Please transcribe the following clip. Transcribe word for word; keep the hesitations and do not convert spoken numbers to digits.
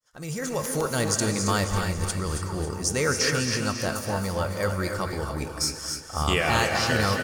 I mean, here's what Fortnite is doing, in my opinion, that's really cool, is they are changing up that formula every couple of weeks. Um, yeah. At, you know,